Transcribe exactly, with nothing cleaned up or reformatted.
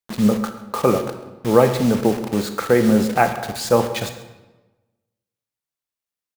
McCulloch. Writing the book was Kramer's act of self-justification.